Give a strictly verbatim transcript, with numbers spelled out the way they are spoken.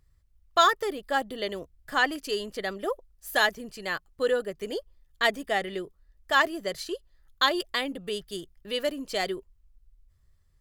పాత రికార్డులను ఖాళీ చేయించడంలో సాధించిన పురోగతిని అధికారులు కార్యదర్శి ఐ అండ్ బికి వివరించారు.